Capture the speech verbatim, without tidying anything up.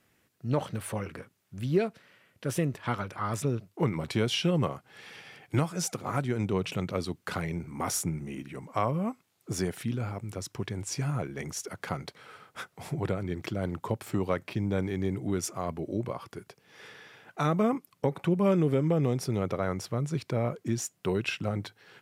Noch eine Folge. Wir, das sind Harald Asel und Matthias Schirmer. Noch ist Radio in Deutschland also kein Massenmedium, aber sehr viele haben das Potenzial längst erkannt oder an den kleinen Kopfhörerkindern in den U S A beobachtet. Aber Oktober, November neunzehnhundertdreiundzwanzig, da ist Deutschland